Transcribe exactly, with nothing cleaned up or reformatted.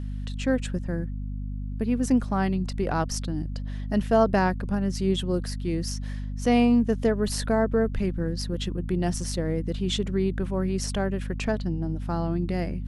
to church with her, but he was inclining to be obstinate, and fell back upon his usual excuse, saying that there were Scarborough papers which it would be necessary that he should read before he started for Tretton on the following day.